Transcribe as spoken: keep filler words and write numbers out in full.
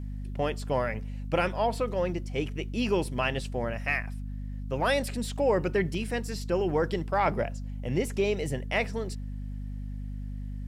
point scoring, but I'm also going to take the Eagles minus four and a half. The Lions can score, but their defense is still a work in progress, and this game is an excellent